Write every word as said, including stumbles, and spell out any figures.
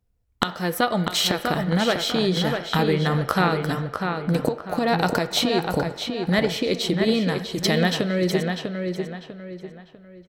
Akaza omu kishaka n'abashaija abiri na mukaaga niko kukora akakiiko narishi ekibiina ekya National Resistance